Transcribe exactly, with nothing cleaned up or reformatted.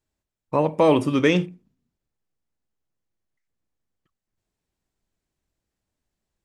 Fala, Paulo, tudo bem?